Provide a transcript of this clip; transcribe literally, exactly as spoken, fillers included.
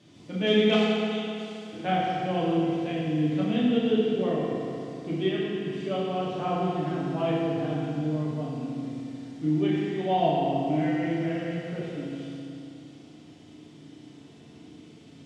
And may God, the pastor all understanding, come into this world to be able to show us how we can have life and have it more abundantly. We wish you all a Merry, Merry